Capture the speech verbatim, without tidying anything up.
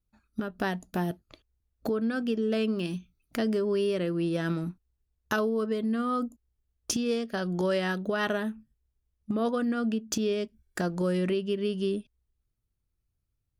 mapatpat kun nongo gilenge ka giwire wi yamo. Awobe nog tye ka goyo agwara, mogo nog gitye ka goyo rigi rigi.